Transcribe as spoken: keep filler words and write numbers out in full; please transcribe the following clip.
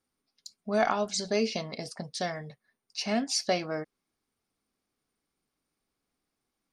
Where observation is concerned, chance favors